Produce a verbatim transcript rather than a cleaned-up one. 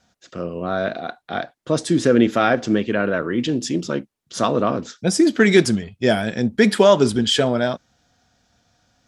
So I, I, I plus two seventy-five to make it out of that region seems like solid odds. That seems pretty good to me. Yeah. And Big twelve has been showing out.